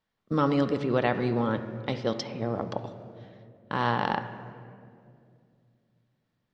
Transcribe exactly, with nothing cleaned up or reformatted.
Mommy will give you whatever you want. I feel terrible. Uh,